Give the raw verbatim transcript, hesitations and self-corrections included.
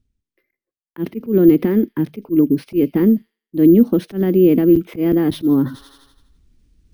Artikulu honetan, artikulu guztietan, doinu jostalari erabiltzea da asmoa.